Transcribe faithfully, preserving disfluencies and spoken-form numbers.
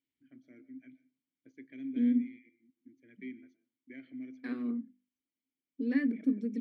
خمسة وأربعين ألف، بس الكلام ده يعني من سنتين مثلا، دي آخر مرة سافرت. اه لا ده طب ده